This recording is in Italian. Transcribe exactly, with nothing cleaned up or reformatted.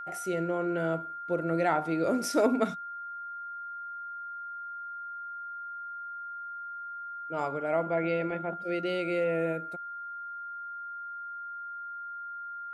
sexy e non pornografico, insomma. No, quella roba che mi hai fatto vedere che...